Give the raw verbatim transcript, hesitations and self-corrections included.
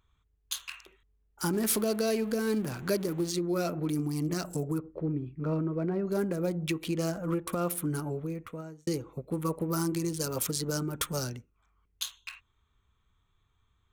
Ameefuga ga Uganda gajaguzibwa buli mwenda ogw'ekkumi nga wano bannayuganda bajjukira lwe twafuna obwetwaze okuva ku Bangereza abafuzi b'amatwale.